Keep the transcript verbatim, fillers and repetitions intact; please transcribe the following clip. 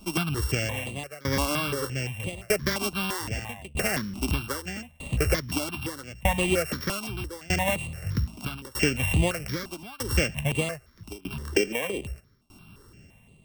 Okay. Can get double time? I think you can, because right now, we've got Joe DeGeneres, former U S Attorney, legal analyst, to this morning. Joe, good morning, sir. Hey, Joe. Good morning.